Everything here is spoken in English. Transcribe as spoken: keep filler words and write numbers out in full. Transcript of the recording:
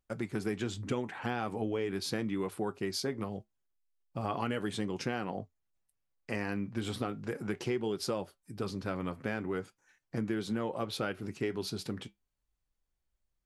because they just don't have a way to send you a four K signal uh, on every single channel. And there's just not, the, the cable itself, it doesn't have enough bandwidth, and there's no upside for the cable system to